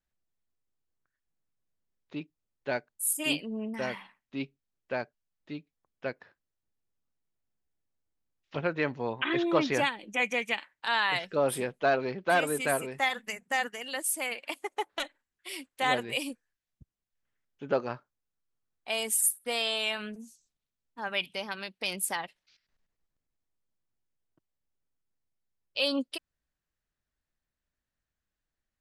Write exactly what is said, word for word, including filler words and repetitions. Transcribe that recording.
Tic, tac, Sí, tic, tac, nah. tic, tac, tic, tac. Pasa el tiempo. Ah, Escocia. ya, ya, ya, ya. Ay, Escocia. sí. Tarde, Sí, tarde, sí, sí, tarde. tarde, tarde, lo sé. Dale, Tarde. te toca. Este, a ver, déjame pensar. ¿En qué